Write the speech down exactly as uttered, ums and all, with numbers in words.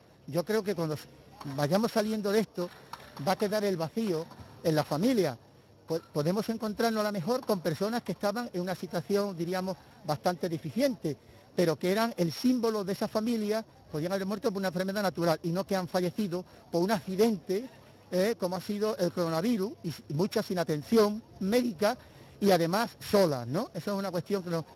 Yo creo que cuando vayamos saliendo de esto va a quedar el vacío en la familia. Podemos encontrarnos a lo mejor con personas que estaban en una situación, diríamos, bastante deficiente, pero que eran el símbolo de esa familia, podían haber muerto por una enfermedad natural y no que han fallecido por un accidente, eh, como ha sido el coronavirus, y muchas sin atención médica y además solas, ¿no? Eso es una cuestión que nos,